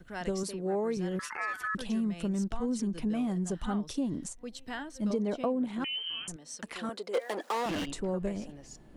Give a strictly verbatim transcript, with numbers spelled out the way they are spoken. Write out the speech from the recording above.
Those warriors came from imposing commands upon kings, and in their own house accounted it an honor to obey.